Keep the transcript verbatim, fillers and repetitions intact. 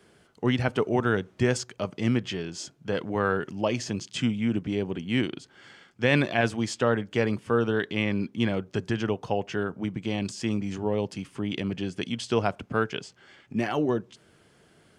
or you'd have to order a disk of images that were licensed to you to be able to use. Then as we started getting further in, you know, the digital culture, we began seeing these royalty-free images that you'd still have to purchase. Now we're